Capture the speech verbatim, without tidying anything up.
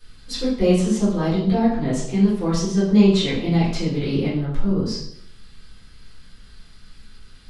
for phases of light and darkness in the forces of nature in activity and repose.